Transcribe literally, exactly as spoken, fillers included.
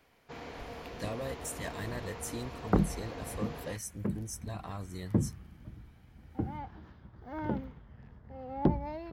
Dabei ist er einer der zehn kommerziell erfolgreichsten Künstler Asiens.